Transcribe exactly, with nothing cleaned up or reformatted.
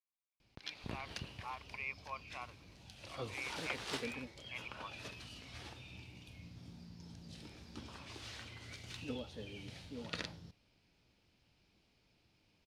Are prey for sharks. Oh, luas eh, luas.